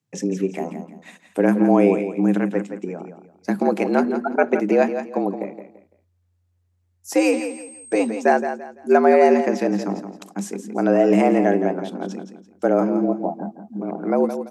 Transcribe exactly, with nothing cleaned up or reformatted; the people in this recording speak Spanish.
significado, pero es muy, muy repetitiva. O sea, es como que no, no es repetitiva, es como que... Sí, o sea, la mayoría de las canciones son así. Bueno, del género al menos son así, pero es muy buena. Bueno, me gusta.